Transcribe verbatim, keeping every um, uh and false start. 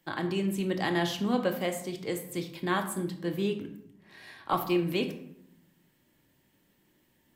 an denen sie mit einer Schnur befestigt ist, sich knarzend bewegen. Auf dem Weg